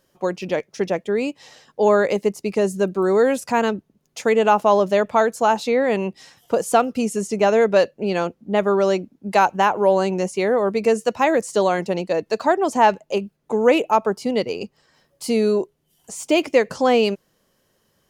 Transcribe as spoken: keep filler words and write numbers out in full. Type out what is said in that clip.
upward traje- trajectory, or if it's because the Brewers kind of traded off all of their parts last year and put some pieces together, but, you know, never really got that rolling this year, or because the Pirates still aren't any good. The Cardinals have a great opportunity to stake their claim